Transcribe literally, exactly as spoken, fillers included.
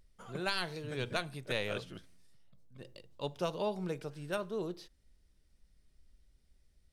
De lage reur, dank je Theo. De, op dat ogenblik dat hij dat doet...